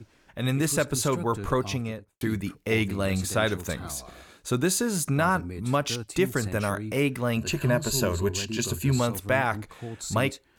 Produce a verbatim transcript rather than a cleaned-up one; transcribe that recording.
And in this episode, we're approaching it through the egg-laying side of things. So this is not much different than our egg-laying chicken episode, which just a few months back, Mike